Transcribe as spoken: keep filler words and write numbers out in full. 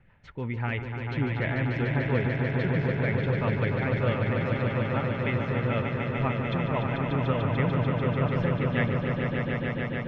SARS-cô vê hai trừ trẻ em dưới hai tuổi chưa được nhập cảnh trong vòng bảy mươi hai giờ để thực hiện công tác pê xê rờ hoặc trong vòng hai mươi bốn giờ nếu có trường hợp xét nghiệm nhanh.